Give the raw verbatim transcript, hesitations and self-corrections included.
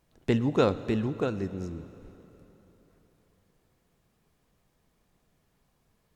Beluga, Beluga-Linsen.